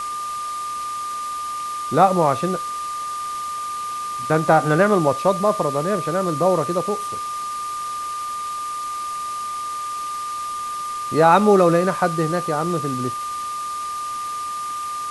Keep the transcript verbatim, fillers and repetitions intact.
لا ما هو عشان ده انت احنا نعمل ماتشات بقى فردانيه، مش هنعمل دوره كده تقصر. يا عم ولو لقينا حد هناك يا عم في البلاي